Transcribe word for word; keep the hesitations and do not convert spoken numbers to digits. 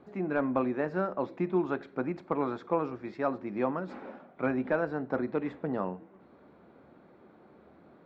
Tindran validesa els títols expedits per les escoles oficials d'idiomes radicades en territori espanyol.